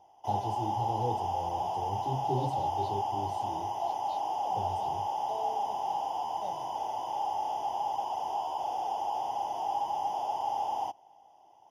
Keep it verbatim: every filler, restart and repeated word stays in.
那就是他们会怎么怎么去推传这些故事，这样子。